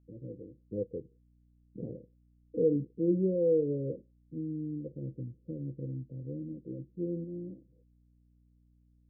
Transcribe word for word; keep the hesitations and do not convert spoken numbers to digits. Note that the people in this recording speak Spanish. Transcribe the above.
Vale. El tuyo, mmm, déjame pensar, una pregunta buena, que la tiene.